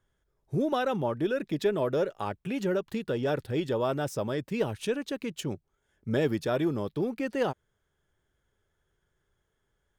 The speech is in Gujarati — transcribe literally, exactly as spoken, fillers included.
હું મારા મોડ્યુલર કિચન ઓર્ડર આટલી ઝડપથી તૈયાર થઈ જવાના સમયથી આશ્ચર્યચકિત છું. મેં વિચાર્યું નહોતું કે તે